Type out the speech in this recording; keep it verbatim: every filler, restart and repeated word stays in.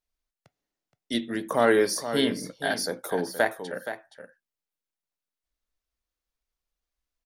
It requires heme as a cofactor.